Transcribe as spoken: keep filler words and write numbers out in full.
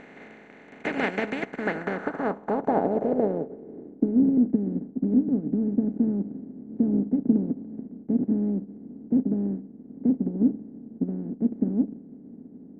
Các bạn đã biết mảnh đời phức hợp cấu tạo như thế nào, những nguyên tờ biến đổi đôi ra sao trong cách một, cách hai, cách ba, cách bốn và cách sáu.